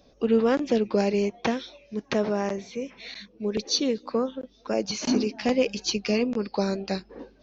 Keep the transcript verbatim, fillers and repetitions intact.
urubanza rwa leta mutabazi mu rukiko rwa gisirikare i kigali mu rwanda